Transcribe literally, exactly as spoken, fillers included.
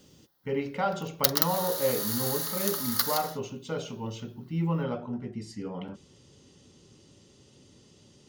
Per il calcio spagnolo è inoltre il quarto successo consecutivo nella competizione.